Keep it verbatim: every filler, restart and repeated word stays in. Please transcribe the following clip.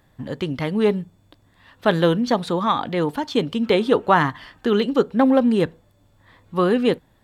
ở tỉnh Thái Nguyên. Phần lớn trong số họ đều phát triển kinh tế hiệu quả từ lĩnh vực nông lâm nghiệp. Với việc